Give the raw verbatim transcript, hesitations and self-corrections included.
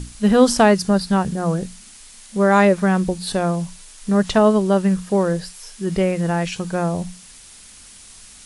The hillsides must not know it, where I have rambled so, nor tell the loving forests the day that I shall go.